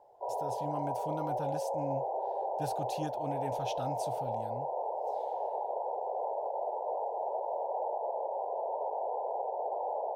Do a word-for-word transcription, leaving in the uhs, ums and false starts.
ist das, wie man mit Fundamentalisten diskutiert, ohne den Verstand zu verlieren.